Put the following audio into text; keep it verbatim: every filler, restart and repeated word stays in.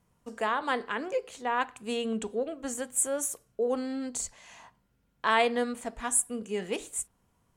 sogar mal angeklagt wegen Drogenbesitzes und einem verpassten Gerichtstermin.